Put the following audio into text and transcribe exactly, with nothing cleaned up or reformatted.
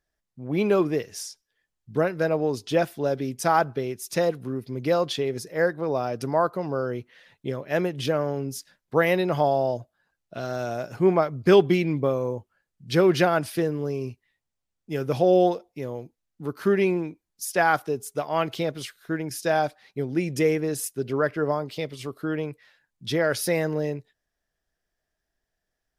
we know this. Brent Venables, Jeff Lebby, Todd Bates, Ted Roof, Miguel Chavis, Eric Valai, DeMarco Murray, you know, Emmett Jones, Brandon Hall, uh, whom I, Bill Bedenbow, Joe John Finley, you know, the whole, you know, recruiting staff that's the on-campus recruiting staff, you know, Lee Davis, the director of on-campus recruiting, J R Sandlin,